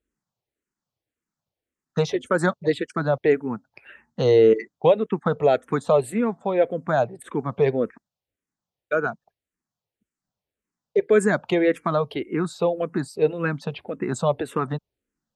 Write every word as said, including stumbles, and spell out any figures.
Deixa eu te fazer, deixa eu te fazer uma pergunta. É, quando tu foi pra lá, tu foi sozinho ou foi acompanhado? Desculpa a pergunta. Tá, tá. E, pois é, porque eu ia te falar o quê? Eu sou uma pessoa, eu não lembro se eu te contei, eu sou uma pessoa aventureira.